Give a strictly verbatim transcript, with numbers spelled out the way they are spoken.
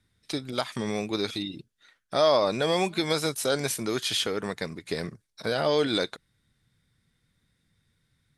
اللحمة موجودة فيه. اه انما ممكن مثلا تسألني سندوتش الشاورما كان بكام، انا هقول لك.